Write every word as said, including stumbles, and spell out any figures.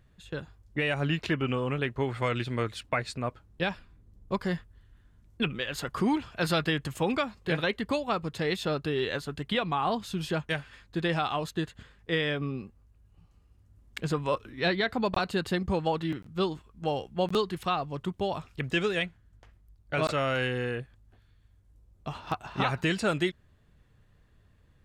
Sure. Ja, jeg har lige klippet noget underlæg på, for ligesom at spice den op. Ja, okay. Jamen, altså, cool. Altså, det, det fungerer. Det er ja. en rigtig god reportage, og det, altså, det giver meget, synes jeg, ja. det det her afsnit. Øhm, altså, hvor, jeg, jeg kommer bare til at tænke på, hvor de ved, hvor, hvor ved de fra, hvor du bor? Jamen, det ved jeg ikke. Altså, øh, og, ha, ha. jeg har deltaget en del